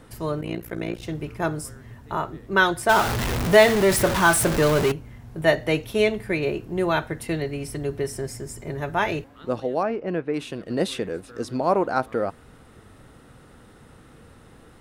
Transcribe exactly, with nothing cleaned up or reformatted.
and the information becomes uh, mounts up, then there's the possibility that they can create new opportunities and new businesses in Hawaii. The Hawaii Innovation Initiative is modeled after a